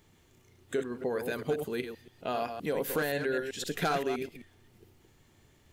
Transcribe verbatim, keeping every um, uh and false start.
good rapport with them, hopefully, uh, you know, a friend or just a colleague